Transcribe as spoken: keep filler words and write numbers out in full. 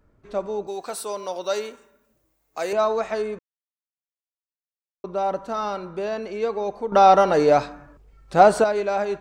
Tabuuk uu ka soo noqday ayaa waxay daartaan been iyagoo ku dhaaranaya taasaa ilaahay